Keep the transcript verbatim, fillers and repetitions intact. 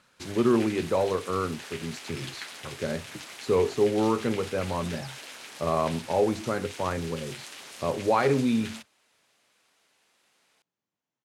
literally a dollar earned for these teams. Okay, so so we're working with them on that. Um, always trying to find ways. Uh, why do we